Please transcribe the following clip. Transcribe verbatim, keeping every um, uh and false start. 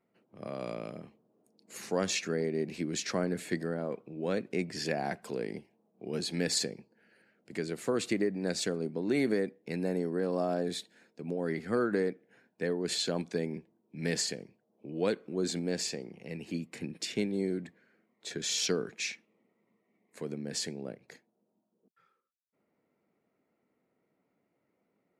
uh, frustrated. He was trying to figure out what exactly was missing. Because at first he didn't necessarily believe it, and then he realized the more he heard it, there was something missing. What was missing? And he continued to search for the missing link.